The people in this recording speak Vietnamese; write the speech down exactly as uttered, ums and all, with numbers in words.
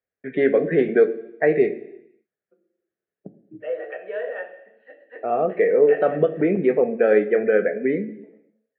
Người kia vẫn thiền được, hay thiệt. Đây là cảnh giới anh. Đó, kiểu tâm bất biến giữa vòng đời, dòng đời bạn biến.